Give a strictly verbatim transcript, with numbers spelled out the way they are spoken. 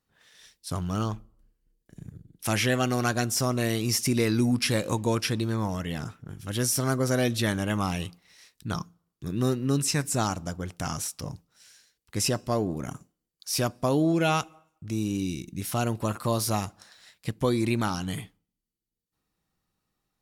Insomma, no? Facevano una canzone in stile Luce o Gocce di memoria. Facessero una cosa del genere mai? No, non, non si azzarda quel tasto, perché si ha paura. Si ha paura di, di fare un qualcosa che poi rimane.